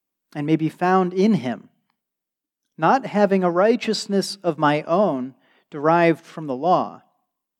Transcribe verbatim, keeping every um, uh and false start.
and may be found in him, not having a righteousness of my own derived from the law,